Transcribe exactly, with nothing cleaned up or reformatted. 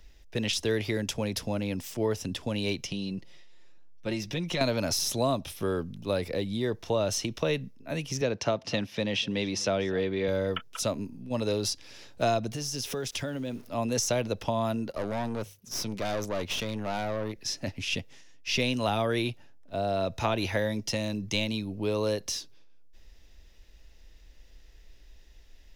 Finished third here in twenty twenty and fourth in twenty eighteen. But he's been kind of in a slump for like a year plus. He played, I think he's got a top ten finish in maybe Saudi Arabia or something, one of those. Uh, but this is his first tournament on this side of the pond, along with some guys like Shane Lowry, Shane Lowry, uh, Paddy Harrington, Danny Willett.